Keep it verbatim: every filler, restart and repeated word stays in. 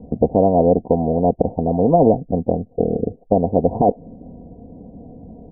empezaron a ver como una persona muy mala. Entonces, bueno, se alejaron.